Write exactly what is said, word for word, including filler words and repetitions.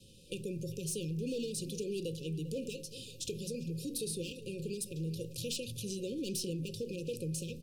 Et comme pour passer un bon moment, c'est toujours mieux d'être avec des bons potes, je te présente mon crew de ce soir et on commence par notre très cher président, même s'il aime pas trop qu'on l'appelle comme ça.